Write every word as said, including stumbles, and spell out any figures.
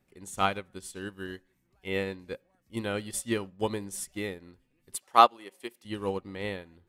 inside of the server, and you know, you see a woman's skin. It's probably a fifty year old man